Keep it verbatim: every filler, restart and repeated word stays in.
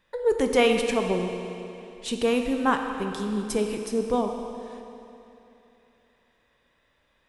And with the day's trouble, she gave him back, thinking he'd take it to the bog.